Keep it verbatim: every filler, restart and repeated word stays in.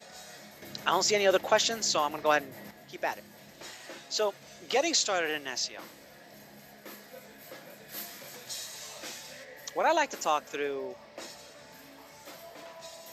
I don't see any other questions, so I'm going to go ahead and keep at it. So, getting started in S E O. What I like to talk through